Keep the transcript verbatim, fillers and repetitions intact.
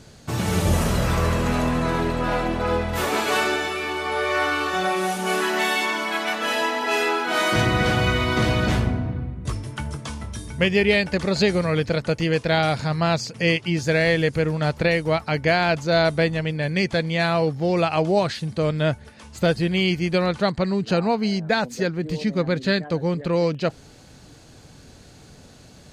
Medio Oriente, proseguono le trattative tra Hamas e Israele per una tregua a Gaza. Benjamin Netanyahu vola a Washington, Stati Uniti. Donald Trump annuncia nuovi dazi al venticinque per cento contro Giappone.